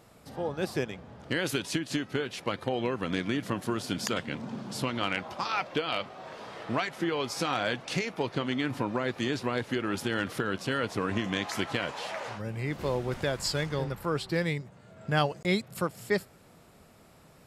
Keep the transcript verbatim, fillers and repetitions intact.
Full in this inning. Here's the two two pitch by Cole Irvin. They lead from first and second. Swung on and popped up. Right field side. Capel coming in from right. The his right fielder is there in fair territory. He makes the catch. Rengifo with that single in the first inning. Now eight for fifty.